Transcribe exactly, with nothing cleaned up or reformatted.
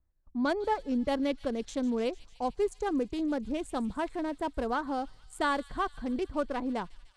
मंद इंटरनेट कनेक्शनमुळे ऑफिसच्या मीटिंगमध्ये संभाषणाचा प्रवाह सारखा खंडित होत राहिला.